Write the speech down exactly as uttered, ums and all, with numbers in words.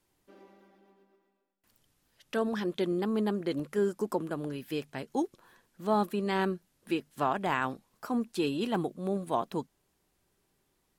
Trong hành trình năm mươi năm định cư của cộng đồng người Việt tại Úc, Võ Vi Nam, việc võ đạo không chỉ là một môn võ thuật.